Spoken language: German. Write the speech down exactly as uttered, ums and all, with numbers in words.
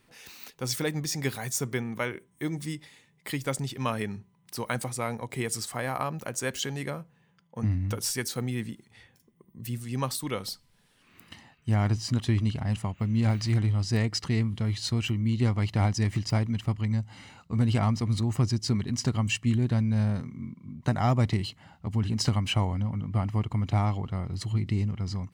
dass ich vielleicht ein bisschen gereizter bin, weil irgendwie kriege ich das nicht immer hin. So einfach sagen, okay, jetzt ist Feierabend als Selbstständiger und mhm. das ist jetzt Familie. Wie, wie, wie machst du das? Ja, das ist natürlich nicht einfach. Bei mir halt sicherlich noch sehr extrem durch Social Media, weil ich da halt sehr viel Zeit mit verbringe. Und wenn ich abends auf dem Sofa sitze und mit Instagram spiele, dann, äh, dann arbeite ich, obwohl ich Instagram schaue, ne, und beantworte Kommentare oder suche Ideen oder so.